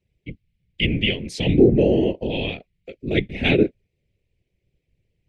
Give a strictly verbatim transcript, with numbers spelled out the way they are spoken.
in the ensemble more, or like had